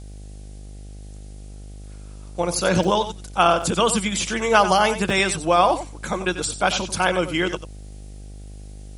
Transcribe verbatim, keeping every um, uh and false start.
I want to say hello uh, to those of you streaming online today as well. We're coming to the special time of year, the